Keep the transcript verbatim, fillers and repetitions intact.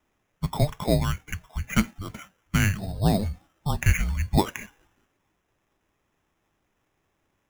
The coat colors typically chestnut, beige or roan, or occasionally black.